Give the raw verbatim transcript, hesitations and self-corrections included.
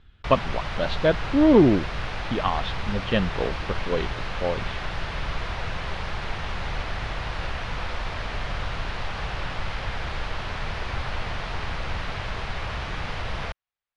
"But what does that prove?" he asked in a gentle, persuasive voice.